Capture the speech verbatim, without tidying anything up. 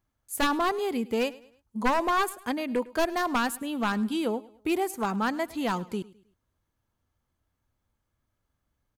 સામાન્ય રીતે ગોમાંસ અને ડુક્કરના માંસની વાનગીઓ પીરસવામાં નથી આવતી.